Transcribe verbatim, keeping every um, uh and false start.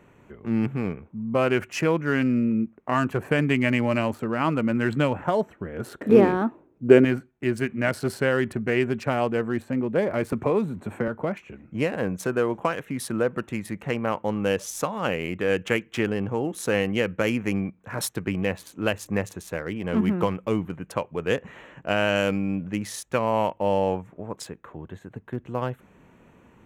Mm-hmm. But if children aren't offending anyone else around them and there's no health risk, yeah. then is is it necessary to bathe a child every single day? I suppose it's a fair question. Yeah, and so there were quite a few celebrities who came out on their side. Uh, Jake Gyllenhaal saying, yeah, bathing has to be ne- less necessary. You know, mm-hmm. we've gone over the top with it. Um, the star of, what's it called? Is it The Good Life?